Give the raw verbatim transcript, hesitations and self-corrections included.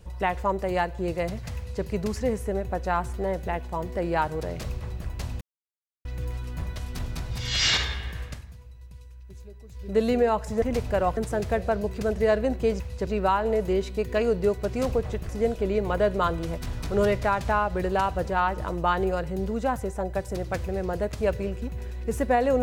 Platform तैयार किए गए हैं, जबकि दूसरे हिस्से में पचास नए प्लेटफॉर्म तैयार हो रहे हैं। दिल्ली में ऑक्सीजन लिखकर ऑक्सीजन संकट पर मुख्यमंत्री अरविंद केजरीवाल ने देश के कई उद्योगपतियों को ऑक्सीजन के लिए मदद मांगी है। उन्होंने टाटा, बिड़ला, बजाज, अंबानी और हिंदुजा से संकट से निपटने में मदद की अपील की। इससे पहले